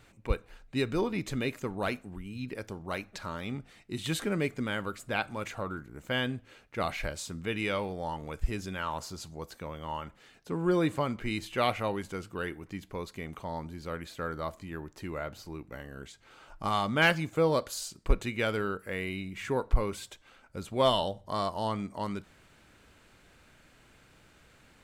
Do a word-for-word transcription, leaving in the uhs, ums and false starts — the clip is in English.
But the ability to make the right read at the right time is just going to make the Mavericks that much harder to defend. Josh has some video along with his analysis of what's going on. It's a really fun piece. Josh always does great with these post-game columns. He's already started off the year with two absolute bangers. Uh, Matthew Phillips put together a short post as well uh, on, on the